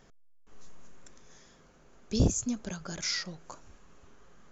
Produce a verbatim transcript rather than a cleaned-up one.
песня про горшок